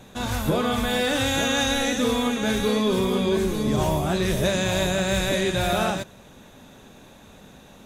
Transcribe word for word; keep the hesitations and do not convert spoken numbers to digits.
ورميدون بقول يا علي هيدا